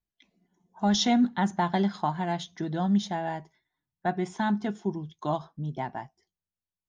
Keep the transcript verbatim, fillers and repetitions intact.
هاشم از بغل خواهرش جدا میشود و به سمت فرودگاه میدود.